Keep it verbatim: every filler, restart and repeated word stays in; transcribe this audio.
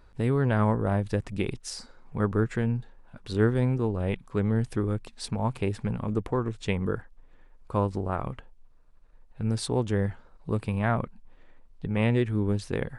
They were now arrived at the gates, where Bertrand, observing the light glimmer through a small casement of the portal chamber, called aloud, and the soldier, looking out, demanded who was there.